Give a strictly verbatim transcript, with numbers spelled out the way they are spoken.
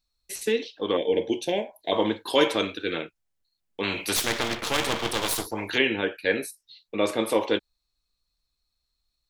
oder, oder Butter, aber mit Kräutern drinnen. Und das schmeckt dann wie Kräuterbutter, was du vom Grillen halt kennst. Und das kannst du auf dein